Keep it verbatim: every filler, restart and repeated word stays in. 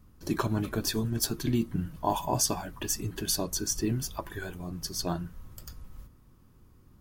Die Kommunikation mit Satelliten, auch außerhalb des Intelsat-Systems, abgehört worden zu sein.